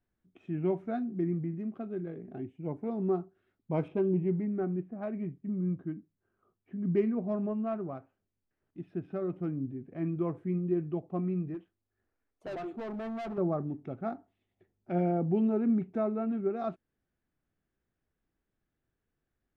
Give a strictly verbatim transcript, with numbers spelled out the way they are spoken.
Şizofren benim bildiğim kadarıyla, yani şizofren olma başlangıcı bilmem nesi herkes için mümkün. Çünkü belli hormonlar var. İşte serotonindir, endorfindir, dopamindir. Tabii. Başka hormonlar da var mutlaka. Ee, bunların miktarlarına göre